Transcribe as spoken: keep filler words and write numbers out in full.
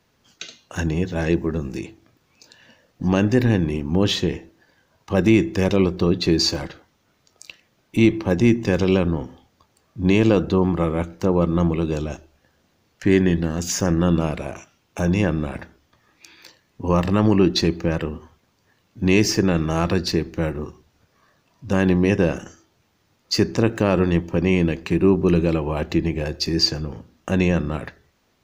అని రాయబడి ఉంది. మందిరాన్ని మోషే పది తెరలతో చేశాడు. ఈ పది తెరలను నీల ధూమ్ర రక్తవర్ణములు గల పేనిన సన్ననార అని అన్నాడు. వర్ణములు చెప్పారు, నేసిన నార చెప్పాడు. దాని మీద చిత్రకారుని పని అయిన కెరూబులు గల వాటినిగా చేశాను అని అన్నాడు.